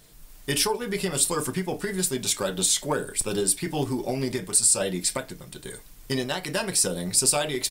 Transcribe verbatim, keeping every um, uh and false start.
It shortly became a slur for people previously described as squares, that is, people who only did what society expected them to do. In an academic setting, society expected